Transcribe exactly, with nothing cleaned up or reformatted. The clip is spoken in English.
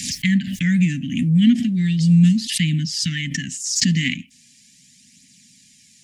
and arguably one of the world's most famous scientists today.